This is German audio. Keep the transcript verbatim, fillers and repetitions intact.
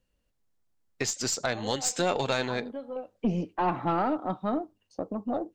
Ist es ein Monster oder eine... Andere. I- Aha, aha. Sag nochmal.